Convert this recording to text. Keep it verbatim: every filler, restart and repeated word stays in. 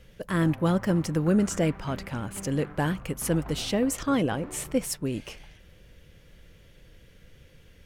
And welcome to the Women's Day podcast, a look back at some of the show's highlights this week.